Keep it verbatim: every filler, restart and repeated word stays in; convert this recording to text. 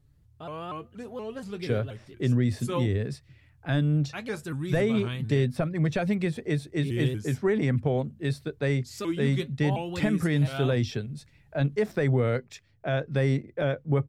Uh, well, let's look at it like this. In recent so, years. And I guess the reason they behind did it something which I think is is is, is, is really important, is that they so they did temporary installations, and if they worked, uh, they uh, were